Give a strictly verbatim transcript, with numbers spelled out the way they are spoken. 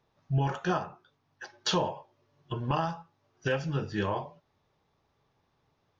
Morgan, eto, yma, ddefnyddio